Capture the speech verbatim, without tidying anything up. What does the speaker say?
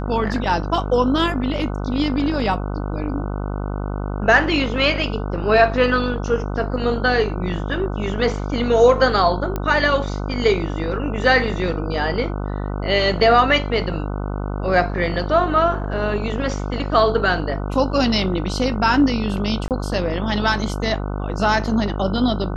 sporcu geldi falan. Onlar bile etkileyebiliyor yaptıklarını. Ben de yüzmeye de gittim. Oyak Renault'un çocuk takımında yüzdüm. Yüzme stilimi oradan aldım. Hala o stille yüzüyorum. Güzel yüzüyorum yani. Ee, devam etmedim Oyak Renault'u ama e, yüzme stili kaldı bende. Çok önemli bir şey. Ben de yüzmeyi çok severim. Hani ben işte zaten hani Adana'da